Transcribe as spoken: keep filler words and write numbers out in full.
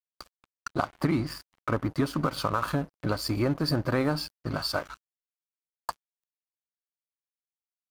La actriz repitió su personaje en las siguientes entregas de la saga.